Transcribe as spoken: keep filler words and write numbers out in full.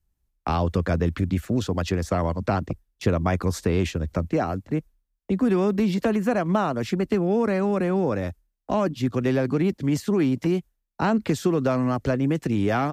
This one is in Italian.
AutoCAD è il più diffuso, ma ce ne stavano tanti, c'era MicroStation e tanti altri, in cui dovevo digitalizzare a mano, ci mettevo ore e ore e ore. Oggi con degli algoritmi istruiti, anche solo da una planimetria